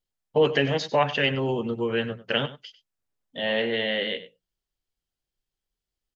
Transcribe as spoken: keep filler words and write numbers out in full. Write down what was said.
Pô, teve uns cortes aí no, no governo Trump. É,